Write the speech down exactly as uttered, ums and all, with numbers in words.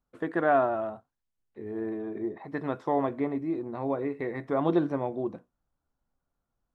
فكره آه، حته مدفوع ومجاني دي ان هو ايه، هي هي بتبقى موديلز موجوده.